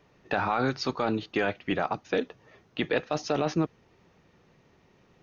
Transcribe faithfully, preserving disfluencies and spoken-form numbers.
Der Hagelzucker nicht direkt wieder abfällt, gib etwas zerlassene